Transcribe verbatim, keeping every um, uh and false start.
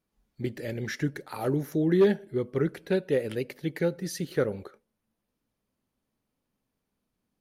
Mit einem Stück Alufolie überbrückte der Elektriker die Sicherung.